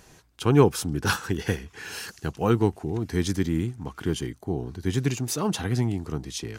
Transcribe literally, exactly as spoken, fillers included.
전혀 없습니다. 예, 그냥 뻘겋고 돼지들이 막 그려져 있고, 근데 돼지들이 좀 싸움 잘하게 생긴 그런 돼지예요.